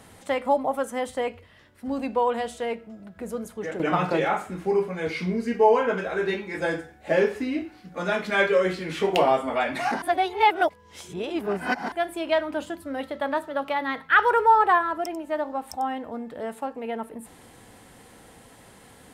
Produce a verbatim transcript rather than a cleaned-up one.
Hashtag Homeoffice, Hashtag Smoothie Bowl, Hashtag gesundes Frühstück. Ja, dann macht ihr erst ein Foto von der Smoothie Bowl, damit alle denken, ihr seid healthy. Und dann knallt ihr euch den Schokohasen rein. Wenn ihr das Ganze hier gerne unterstützen möchtet, dann lasst mir doch gerne ein Abonnement da. Würde ich mich sehr darüber freuen und äh, folgt mir gerne auf Instagram.